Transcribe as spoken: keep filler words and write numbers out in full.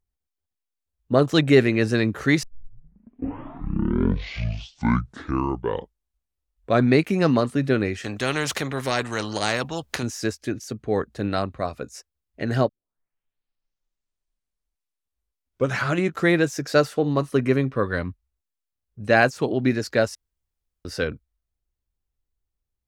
Monthly giving is an increase they care about. By making a monthly donation, donors can provide reliable, consistent support to nonprofits and help. But how do you create a successful monthly giving program? That's what we'll be discussing in this episode.